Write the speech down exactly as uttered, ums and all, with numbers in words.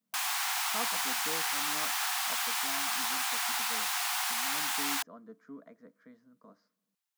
How of the dough coming out of the grind isn't profitable? The mine based on the true extraction cost.